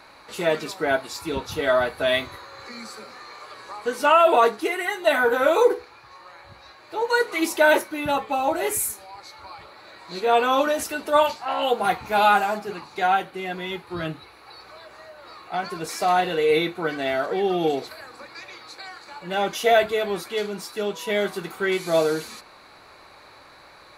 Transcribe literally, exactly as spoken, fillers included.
Chad just grabbed a steel chair, I think. Tozawa, get in there, dude! Don't let these guys beat up Otis. We got Otis gonna throw him. Oh my god, onto the goddamn apron. Onto the side of the apron there. Ooh. Now Chad Gable's giving steel chairs to the Creed brothers.